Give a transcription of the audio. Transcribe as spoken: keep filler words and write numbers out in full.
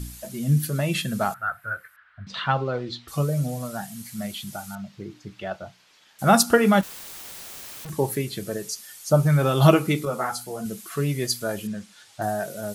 the information about that book, and Tableau's pulling all of that information dynamically together. And that's pretty much a cool feature, but it's something that a lot of people have asked for in the previous version of uh, uh,